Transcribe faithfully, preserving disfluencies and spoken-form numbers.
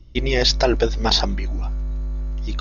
La línea es tal vez más ambigua.